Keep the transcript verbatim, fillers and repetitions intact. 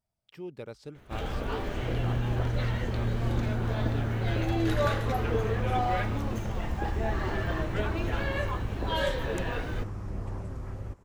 چھُ دراصل فارسی